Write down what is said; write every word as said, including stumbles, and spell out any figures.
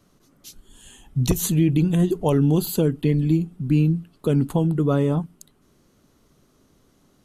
This reading has almost certainly been confirmed by a